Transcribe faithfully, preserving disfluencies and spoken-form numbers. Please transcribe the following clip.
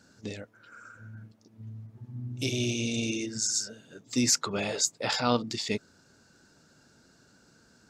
there is this quest, a half defect